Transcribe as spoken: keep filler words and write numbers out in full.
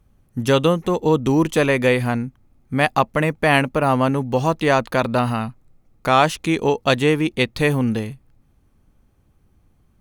ਜਦੋਂ ਤੋਂ ਉਹ ਦੂਰ ਚਲੇ ਗਏ ਹਨ, ਮੈਂ ਆਪਣੇ ਭੈਣ ਭਰਾਵਾਂ ਨੂੰ ਬਹੁਤ ਯਾਦ ਕਰਦਾ ਹਾਂ। ਕਾਸ਼ ਕਿ ਉਹ ਅਜੇ ਵੀ ਇੱਥੇ ਹੁੰਦੇ।